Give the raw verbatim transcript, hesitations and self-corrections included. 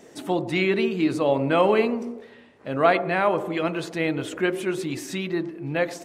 His full deity, He is all-knowing. And right now, if we understand the Scriptures, He's seated next